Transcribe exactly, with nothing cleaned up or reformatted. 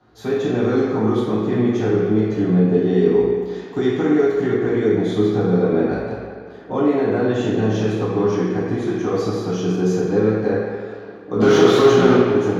Svećene velikom ruskom kemičaru Dmitriju Mendeljejevu, koji je prvi otkrio periodni sustav elemenata. On je na današnji dan šestog ožujka tisuću osamsto šezdeset devete. održao službenu prezentaciju